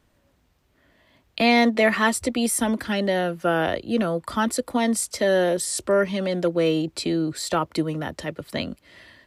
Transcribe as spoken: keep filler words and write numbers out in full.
And there has to be some kind of, uh, you know, consequence to spur him in the way to stop doing that type of thing.